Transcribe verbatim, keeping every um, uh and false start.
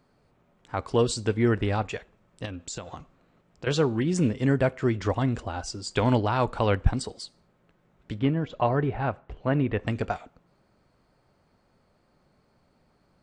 How close is the viewer to the object? And so on. There's a reason the introductory drawing classes don't allow colored pencils. Beginners already have plenty to think about.